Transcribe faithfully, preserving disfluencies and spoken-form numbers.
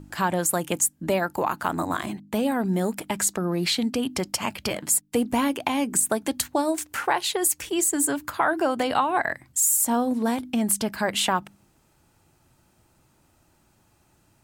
avocados like it's their guac on the line. They are milk expiration date detectives. They bag eggs like the twelve precious pieces of cargo they are. So let Instacart shop